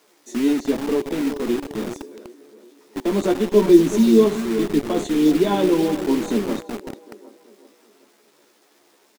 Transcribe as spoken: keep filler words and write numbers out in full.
Ciencia Pro Tempore de hacer. Estamos aquí convencidos que este espacio de diálogo, concertación,